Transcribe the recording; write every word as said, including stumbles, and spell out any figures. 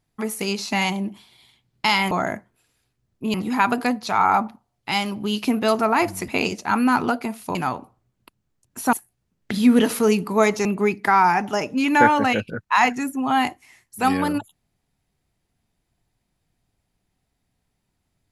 conversation and or you know, you have a good job and we can build a life to page. I'm not looking for, you know, some beautifully gorgeous Greek god. Like, you know, like I just want Yeah. someone